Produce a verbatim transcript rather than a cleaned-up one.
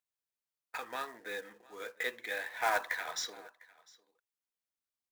Among them were Edgar Hardcastle